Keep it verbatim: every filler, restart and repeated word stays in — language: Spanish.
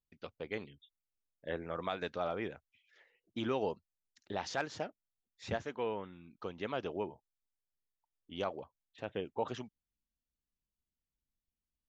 pequeños, el normal de toda la vida. Y luego, la salsa se hace con, con yemas de huevo y agua. Se hace, coges un